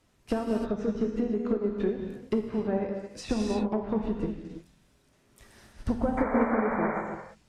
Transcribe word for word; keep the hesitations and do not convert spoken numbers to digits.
car notre société les connaît peu et pourrait sûrement en profiter. Pourquoi cette méconnaissance ?